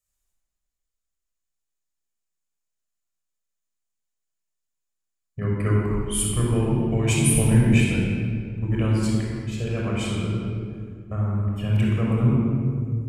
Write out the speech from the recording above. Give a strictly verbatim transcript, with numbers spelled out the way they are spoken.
Yok yok. Super Bowl o işin sonuydu işte. Bu birazcık şeyle başladı. Em, Kendrick Lamar'ın